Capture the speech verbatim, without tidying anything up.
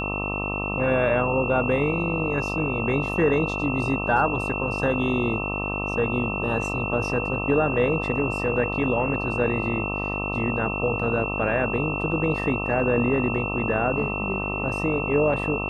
É, é um lugar bem, assim, bem diferente de visitar. Você consegue, consegue, né, assim, passear tranquilamente ali. Você anda quilômetros ali de, de na ponta da praia, bem, tudo bem enfeitado ali, ali bem cuidado. Uhum. Assim, eu acho